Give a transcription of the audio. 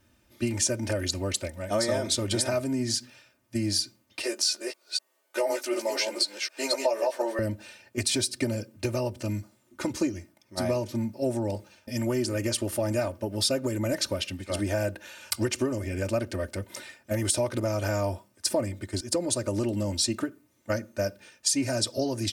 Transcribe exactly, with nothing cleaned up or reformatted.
being sedentary is the worst thing, right? Oh, so, yeah. So just yeah. having these these kids going through the motions, being a part of our program, it's just going to develop them completely, right. develop them overall in ways that I guess we'll find out. But we'll segue to my next question because right. we had Rich Bruno here, the athletic director, and he was talking about how it's funny because it's almost like a little known secret, right? That C has all of these